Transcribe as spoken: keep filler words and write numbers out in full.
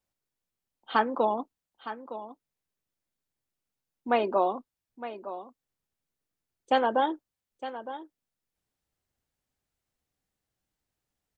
韩国，韩国，美国，美国，加拿大，加拿大，